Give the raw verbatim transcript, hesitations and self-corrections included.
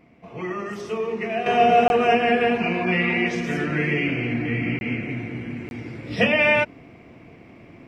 We're so gallantly streaming.